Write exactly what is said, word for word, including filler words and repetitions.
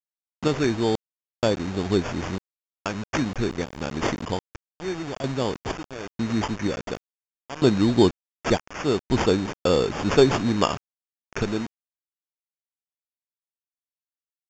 那可以说在民众会实施蛮进退两难的情况。因为如果按照现在的经济数据来讲，他们如果假设不生呃只生十一码，可能